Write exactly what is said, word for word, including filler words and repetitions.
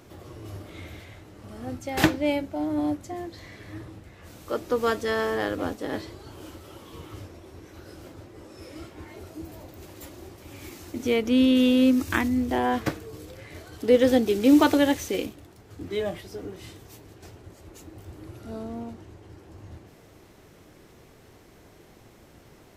বাজার রে বাজার, কত বাজার আর বাজার। যে ডিম আন্ডা দুই ডজন ডিম। ডিম কত করে রাখছে? ডিম একশো চল্লিশ।